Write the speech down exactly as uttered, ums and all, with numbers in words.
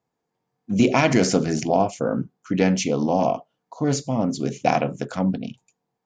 The address of his law firm, Prudentia Law, corresponds with that of the company.